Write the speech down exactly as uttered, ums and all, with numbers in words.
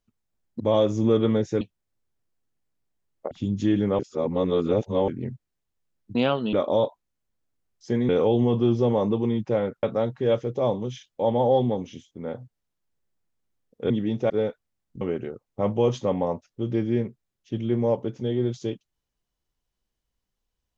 Bazıları mesela ikinci elin alsa aman özel ne yapayım. Niye almayayım? Ya, al- senin de olmadığı zaman da bunu internetten kıyafet almış ama olmamış üstüne. Dediğim gibi internete veriyor. Hem bu açıdan mantıklı dediğin kirli muhabbetine gelirsek